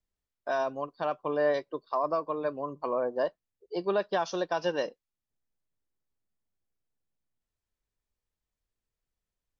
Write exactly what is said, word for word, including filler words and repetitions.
আহ মন খারাপ হলে একটু খাওয়া দাওয়া করলে মন ভালো হয়ে যায়। এগুলা কি আসলে কাজে দেয়?